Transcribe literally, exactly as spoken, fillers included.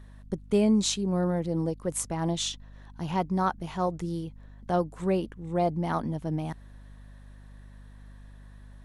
But then she murmured in liquid Spanish, I had not beheld thee, thou great red mountain of a man.